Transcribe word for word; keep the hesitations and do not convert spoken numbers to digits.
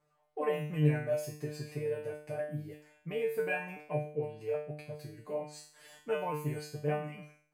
och rent miljömässigt resulterar detta i mer förbränning av olja och naturgas. Men varför just förbränning?